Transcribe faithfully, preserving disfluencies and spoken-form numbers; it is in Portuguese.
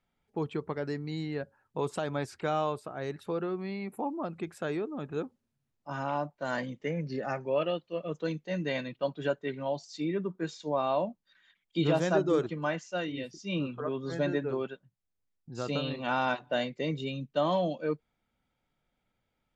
esportivo pra academia, ou sai mais calça. Aí eles foram me informando o que que saiu ou não, entendeu? Ah, tá, entendi. Agora eu tô, eu tô entendendo. Então tu já teve um auxílio do pessoal que Dos já sabia o vendedores. que mais saía. Isso, dos Sim, do- próprios dos vendedores. vendedores. Sim, Exatamente. ah, tá, entendi. Então eu